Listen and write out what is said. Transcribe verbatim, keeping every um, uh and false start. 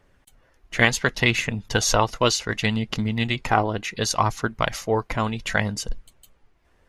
Transportation to Southwest Virginia Community College is offered by Four County Transit.